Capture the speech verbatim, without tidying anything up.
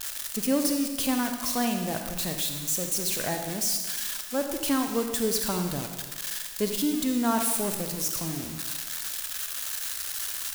The guilty cannot claim that protection, said Sister Agnes. Let the Count look to his conduct, that he do not forfeit his claim.